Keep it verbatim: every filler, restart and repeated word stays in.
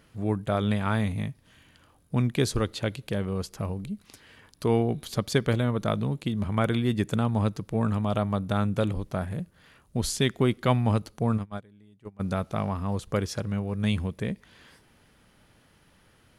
Vote ڈالنے آئے ہیں ان کے سرکشا کی کیا ویوستھا ہوگی. تو سب سے پہلے میں بتا دوں کہ ہمارے لیے جتنا مہتوپورن ہمارا متدان دل ہوتا ہے اس سے کوئی کم مہتوپورن ہمارے لیے جو متداتا وہاں اس پریسر میں وہ نہیں ہوتے.